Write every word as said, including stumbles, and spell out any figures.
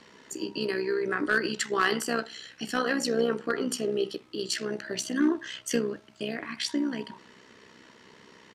you know, you remember each one. So I felt it was really important to make each one personal. So they're actually like